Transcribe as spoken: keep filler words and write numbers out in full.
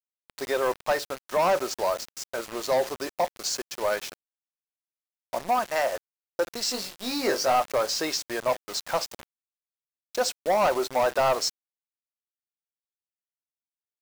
to get a replacement driver's licence as a result of the Optus situation. I might add that this is years after I ceased to be an Optus customer. Just why was my data